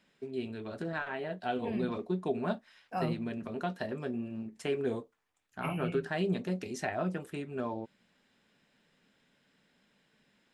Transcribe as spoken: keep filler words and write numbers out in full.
gì người vợ thứ hai á, ờ, một người Ừ. vợ cuối cùng á, thì Ừ. mình vẫn có thể mình xem được. Đó, rồi tôi À. thấy những cái kỹ xảo trong phim đồ